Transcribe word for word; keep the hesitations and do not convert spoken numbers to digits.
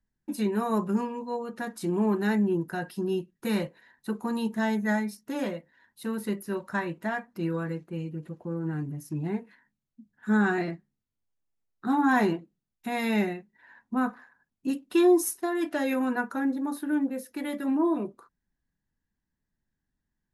時の文豪たちも何人か気に入って、そこに滞在して小説を書いたって言われているところなんですね。はい。はい。ええ。まあ、一見廃れたような感じもするんですけれども、